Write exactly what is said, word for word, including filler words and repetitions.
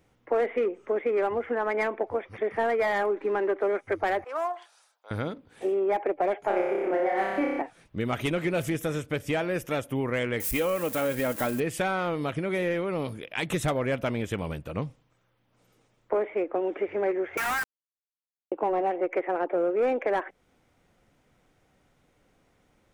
Pues sí, pues sí, llevamos una mañana un poco estresada, ya ultimando todos los preparativos. Ajá. Y ya preparados para la fiesta. Me imagino que unas fiestas especiales tras tu reelección, otra vez de alcaldesa, me imagino que, bueno, hay que saborear también ese momento, ¿no? Pues sí, con muchísima ilusión y con ganas de que salga todo bien, que la gente